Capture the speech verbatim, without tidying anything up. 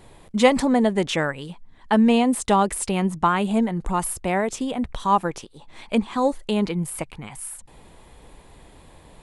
Gentlemen of the jury, a man's dog stands by him in prosperity and poverty, in health and in sickness.